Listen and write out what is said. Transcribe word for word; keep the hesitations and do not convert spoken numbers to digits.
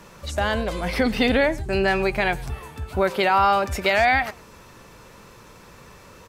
Band on my computer, and then we kind of work it out together.